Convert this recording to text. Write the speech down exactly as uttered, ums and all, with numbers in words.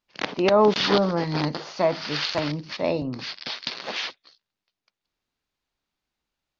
The old woman had said the same thing.